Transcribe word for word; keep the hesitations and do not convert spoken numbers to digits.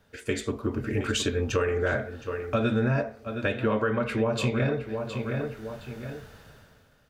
Facebook group if you're interested in joining that. Other than that, thank you all very much for watching again.